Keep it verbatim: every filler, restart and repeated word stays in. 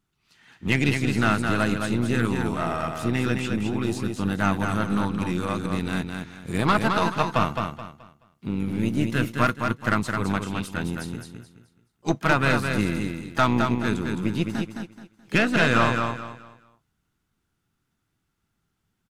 Někdy si z nás dělají přinděru a při nejlepší vůli se to nedá odhadnout, kdy jo a kdy ne. Kde máte toho chlapa? Vidíte v parku transformační stanici. U pravé zdi, tam u keřů. Vidíte? Keře, jo.